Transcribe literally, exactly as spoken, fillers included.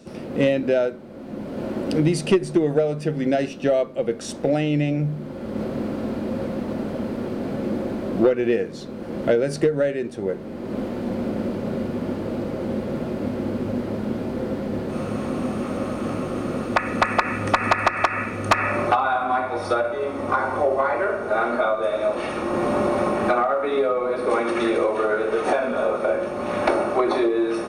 And uh, these kids do a relatively nice job of explaining what it is. All right, let's get right into it. Hi, I'm Michael Stuckey. I'm Cole Ryder. And I'm Kyle Daniel. And our video is going to be over the PEMDA effect, which is